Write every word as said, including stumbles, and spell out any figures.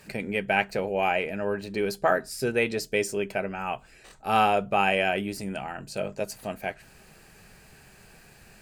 couldn't get back to Hawaii in order to do his parts, so they just basically cut him out uh, by uh, using the arm. So that's a fun fact.